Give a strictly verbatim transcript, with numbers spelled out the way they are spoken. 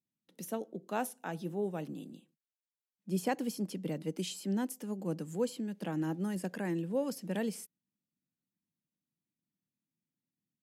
подписал указ о его увольнении. десятого сентября две тысячи семнадцатого года в восемь утра на одной из окраин Львова собирались